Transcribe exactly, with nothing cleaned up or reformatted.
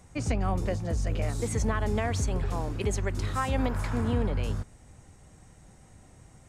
nursing home business again. This is not a nursing home. It is a retirement community.